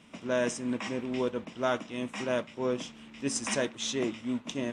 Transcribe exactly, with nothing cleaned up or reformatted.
Blast in the middle of the block in Flatbush. This is type of shit you can't